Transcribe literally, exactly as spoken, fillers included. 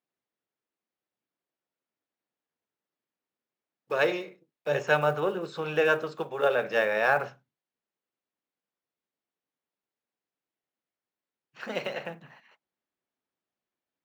भाई ऐसा मत बोल, वो सुन लेगा तो उसको बुरा लग जाएगा यार।